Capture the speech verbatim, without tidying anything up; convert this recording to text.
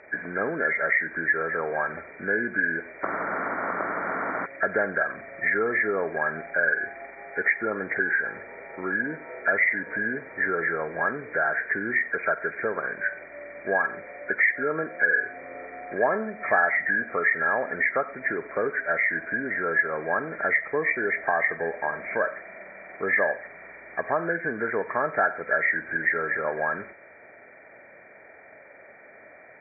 known as S C P zero zero one may be Addendum zero zero one A, Experimentation. Read S C P zero zero one dash two's effective kill range. one. Experiment A. one. Class D personnel instructed to approach S C P zero zero one as closely as possible on foot. Result. Upon making visual contact with S C P zero zero one,